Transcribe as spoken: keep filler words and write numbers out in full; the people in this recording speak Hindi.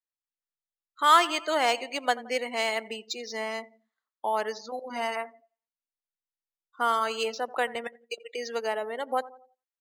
हाँ ये तो है, क्योंकि मंदिर है, बीचेस है और जू है। हाँ ये सब करने में, एक्टिविटीज वगैरह में ना बहुत